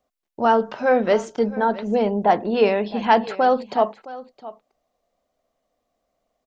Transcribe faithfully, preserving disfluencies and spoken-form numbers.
While Purvis did not win that year, he had twelve top